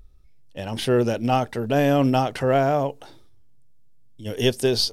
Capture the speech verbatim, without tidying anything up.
And I'm sure that knocked her down, knocked her out. You know, if this